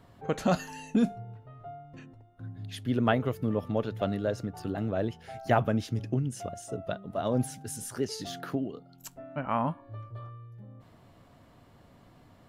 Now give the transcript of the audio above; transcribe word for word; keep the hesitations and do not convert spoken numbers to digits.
Portal. Ich spiele Minecraft nur noch modded, Vanilla ist mir zu langweilig. Ja, aber nicht mit uns, weißt du. Bei, bei uns ist es richtig cool. Ja.